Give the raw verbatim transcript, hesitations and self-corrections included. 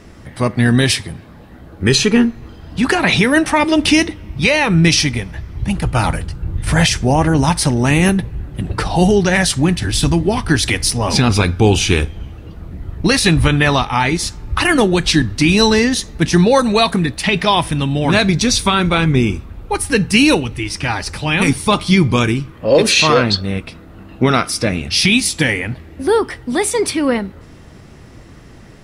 Up near Michigan. Michigan? You got a hearing problem, kid? Yeah, Michigan. Think about it. Fresh water, lots of land, and cold-ass winters so the walkers get slow. Sounds like bullshit. Listen, Vanilla Ice, I don't know what your deal is, but you're more than welcome to take off in the morning. That'd be just fine by me. What's the deal with these guys, Clem? Hey, fuck you, buddy. Oh, it's shit. Fine, Nick. We're not staying. She's staying. Luke, listen to him.